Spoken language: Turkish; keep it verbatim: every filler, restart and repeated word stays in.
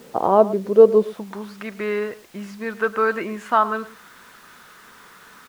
Abi burada su buz gibi. İzmir'de böyle insanların